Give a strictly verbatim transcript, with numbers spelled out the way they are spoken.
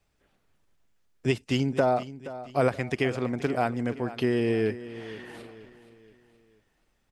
distinta a la gente que ve solamente el anime porque